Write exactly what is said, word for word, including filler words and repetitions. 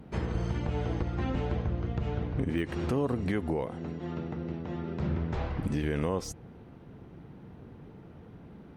Виктор Гюго. девяносто